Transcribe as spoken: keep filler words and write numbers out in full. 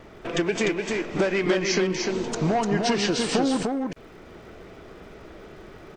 activity that he mentioned, more nutritious food.